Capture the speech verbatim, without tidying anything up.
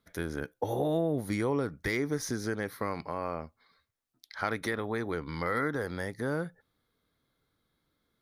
Is it? Oh, Viola Davis is in it from uh How to Get Away with Murder, nigga.